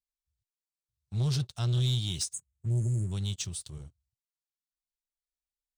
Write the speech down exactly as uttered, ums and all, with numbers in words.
Может, оно и есть, но я его не чувствую.